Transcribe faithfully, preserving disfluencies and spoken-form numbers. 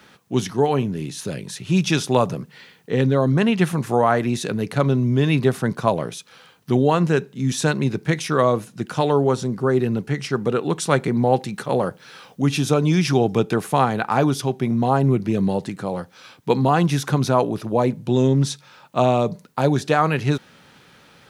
was growing these things. He just loved them. And there are many different varieties, and they come in many different colors. The one that you sent me the picture of, the color wasn't great in the picture, but it looks like a multicolor, which is unusual, but they're fine. I was hoping mine would be a multicolor, but mine just comes out with white blooms. Uh, I was down at his